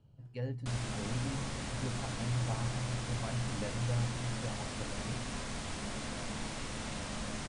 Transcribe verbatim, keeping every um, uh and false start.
gelten Regeln für Vereinbarungen für manche Länder und für andere Länder.